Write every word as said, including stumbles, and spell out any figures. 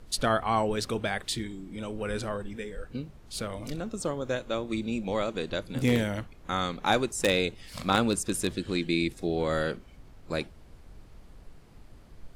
start, I always go back to, you know, what is already there. Mm-hmm. So, and nothing's wrong with that, though. We need more of it, definitely. Yeah. Um, I would say mine would specifically be for, like,